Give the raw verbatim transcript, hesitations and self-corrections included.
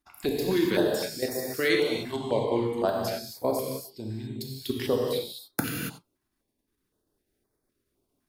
The two events, let's trade on blue or gold lines, cause the mint to close.